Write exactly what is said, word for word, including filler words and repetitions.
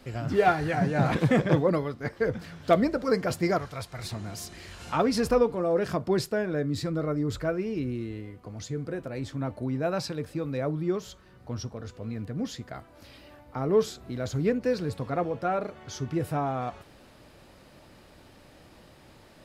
Ya, ya, ya. Bueno, pues te, también te pueden castigar otras personas. Habéis estado con la oreja puesta en la emisión de Radio Euskadi y, como siempre, traéis una cuidada selección de audios con su correspondiente música. A los y las oyentes les tocará votar su pieza